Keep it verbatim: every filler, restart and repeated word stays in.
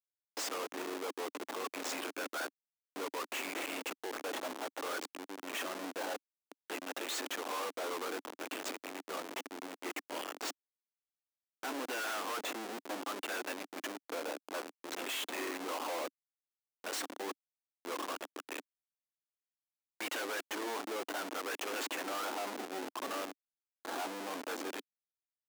ساده و با تتاک زیر لبت یا با کیفی که قفلشم حتی از دور نشان می‌دهد قیمتش سه چهار برابر پول کتیبی دانشجویی یک ماه است. اما در هر حال چیزی پنهان کردنی وجود دارد، از گذشته یا حال، از خود یا خانواده. بی‌توجه یا کم توجه از کنار هم عبور کنان، هم منتظر